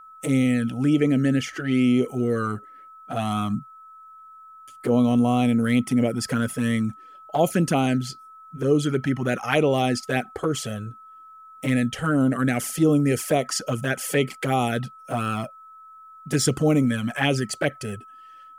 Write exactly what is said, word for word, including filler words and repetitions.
and leaving a ministry or um, going online and ranting about this kind of thing, oftentimes those are the people that idolized that person and in turn are now feeling the effects of that fake God uh, disappointing them as expected.